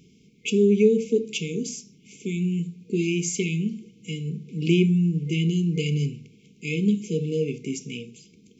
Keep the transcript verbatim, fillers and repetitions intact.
Chu Yu Phúc Chius, Fang Gui Xiang, and Lim Denon Denon. Are you not familiar with these names?